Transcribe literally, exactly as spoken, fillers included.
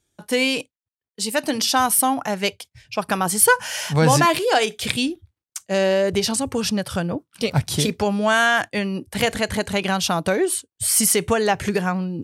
J'ai fait une chanson avec... Je vais recommencer ça. Vas-y. Mon mari a écrit euh, des chansons pour Ginette Renault, okay. Okay. qui est pour moi une très, très, très, très grande chanteuse. Si c'est pas la plus grande